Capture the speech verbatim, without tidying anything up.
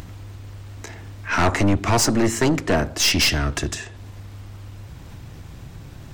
"How can you possibly think that?" she shouted.